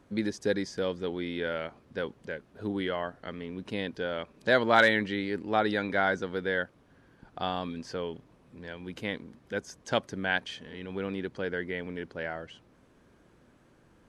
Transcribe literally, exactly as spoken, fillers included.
be the steady selves that we uh, that that who we are. I mean, we can't. Uh, they have a lot of energy, a lot of young guys over there, um, and so you know, we can't. That's tough to match. You know, we don't need to play their game. We need to play ours.